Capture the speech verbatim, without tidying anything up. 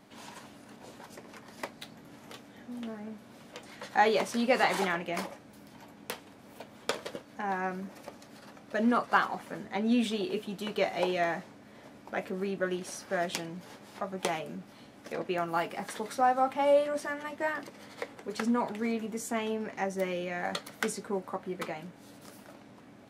Uh, yeah, so you get that every now and again. Um, but not that often. And usually if you do get a uh, like a re-release version of a game, it will be on like Xbox Live Arcade or something like that, which is not really the same as a uh, physical copy of a game.